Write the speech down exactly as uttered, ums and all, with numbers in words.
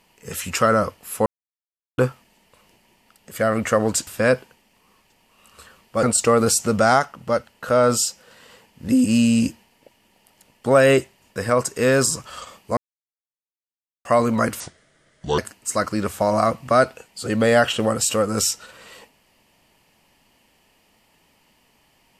if you try to force it, if you're having trouble to fit, but you can store this to the back, but because the blade, the hilt is long, probably might, like, it's likely to fall out, but, so you may actually want to store this